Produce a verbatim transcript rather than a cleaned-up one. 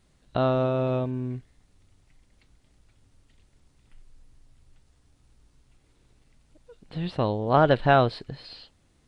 Um... There's a lot of houses.